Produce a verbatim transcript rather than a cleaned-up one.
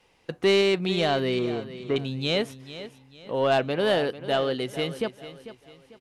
parte mía de, de niñez, o al menos de, de adolescencia,